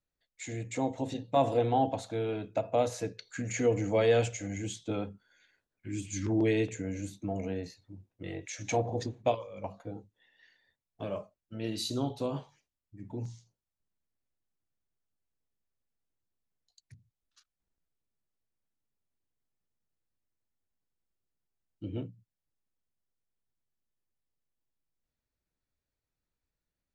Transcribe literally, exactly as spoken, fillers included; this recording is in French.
Tu, tu en profites pas vraiment parce que t'as pas cette culture du voyage, tu veux juste, euh, juste jouer, tu veux juste manger, c'est tout. Mais tu, tu en profites pas alors que, voilà. Mais sinon, toi, du coup, mhm.